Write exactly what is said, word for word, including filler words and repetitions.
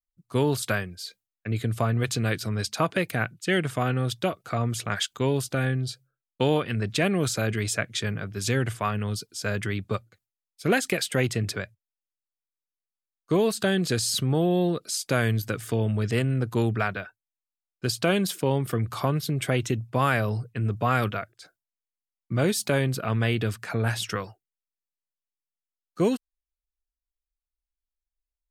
gallstones. And you can find written notes on this topic at zerotofinals.com slash gallstones or in the general surgery section of the Zero to Finals surgery book. So let's get straight into it. Gallstones are small stones that form within the gallbladder. The stones form from concentrated bile in the bile duct. Most stones are made of cholesterol. Gall